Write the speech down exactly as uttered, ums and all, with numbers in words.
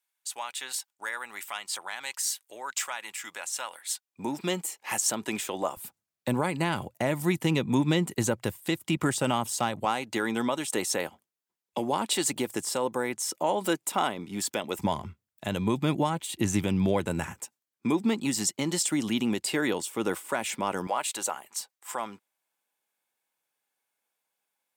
Swatches, rare and refined ceramics, or tried and true bestsellers, Movement has something she'll love. And right now, everything at Movement is up to fifty percent off site-wide during their Mother's Day sale. A watch is a gift that celebrates all the time you spent with Mom. And a Movement watch is even more than that. Movement uses industry-leading materials for their fresh, modern watch designs. From